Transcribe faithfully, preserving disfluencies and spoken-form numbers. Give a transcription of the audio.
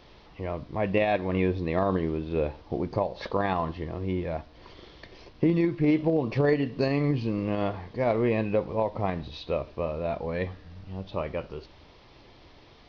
You know, my dad, when he was in the Army, was uh, what we call a scrounge. You know, he uh, he knew people and traded things, and uh, God, we ended up with all kinds of stuff uh, that way. That's how I got this